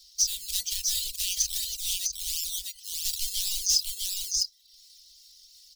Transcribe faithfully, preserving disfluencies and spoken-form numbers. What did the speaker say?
Some are generally based on Islamic law that allows allows